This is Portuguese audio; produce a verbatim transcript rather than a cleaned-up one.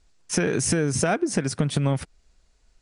Você sabe se eles continuam